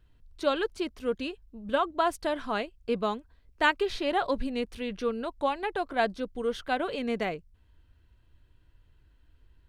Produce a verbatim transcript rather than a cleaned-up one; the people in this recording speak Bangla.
চলচ্চিত্রটি ব্লকবাস্টার হয় এবং তাঁকে সেরা অভিনেত্রীর জন্য কর্ণাটক রাজ্য পুরস্কারও এনে দেয়।